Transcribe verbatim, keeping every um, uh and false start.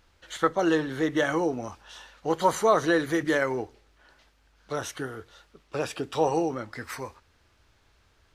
Je peux pas l'élever bien haut, moi. Autrefois, je l'ai élevé bien haut. Presque, presque trop haut, même, quelquefois.